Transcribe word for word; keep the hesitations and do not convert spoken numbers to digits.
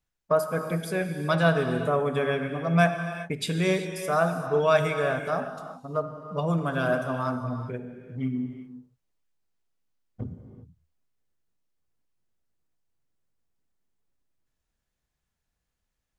Perspective से मजा दे देता वो जगह भी। मतलब मैं पिछले साल गोवा ही गया था, मतलब बहुत मजा आया था वहां घूम के। हम्म।